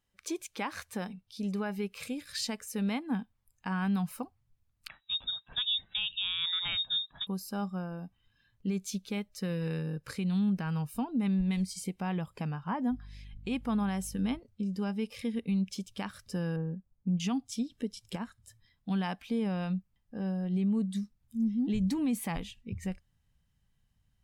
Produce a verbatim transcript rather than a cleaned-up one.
petite carte qu'ils doivent écrire chaque semaine à un enfant. On sort euh, l'étiquette euh, prénom d'un enfant, même même si c'est pas leur camarade. Hein. Et pendant la semaine, ils doivent écrire une petite carte, euh, une gentille petite carte. On l'a appelée euh, euh, les mots doux, mm-hmm. les doux messages, exact.